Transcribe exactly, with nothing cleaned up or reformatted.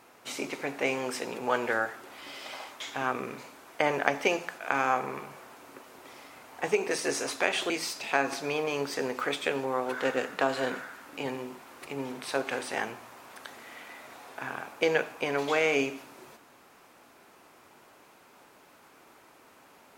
You see different things and you wonder. Um, and I think um, I think this is especially has meanings in the Christian world that it doesn't in in Soto Zen. Uh, in a, in a way,